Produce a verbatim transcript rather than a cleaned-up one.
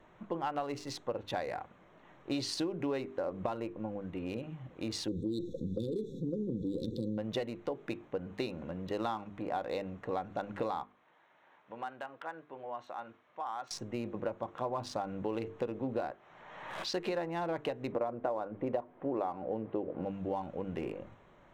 penganalisis percaya. Isu duit balik mengundi, isu duit balik mengundi akan menjadi topik penting menjelang P R N Kelantan kelak. Memandangkan penguasaan P A S di beberapa kawasan boleh tergugat sekiranya rakyat di perantauan tidak pulang untuk membuang undi.